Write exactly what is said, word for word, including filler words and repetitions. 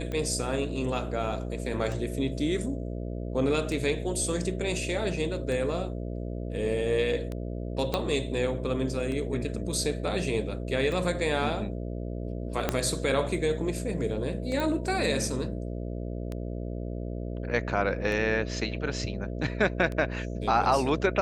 pensar em, em largar a enfermagem definitivo quando ela estiver em condições de preencher a agenda dela é, totalmente, né? Ou pelo menos aí oitenta por cento da agenda, que aí ela vai ganhar, vai, vai superar o que ganha como enfermeira, né? E a luta é essa, né? É, cara, é sempre assim, né? Sempre a, a assim. luta tá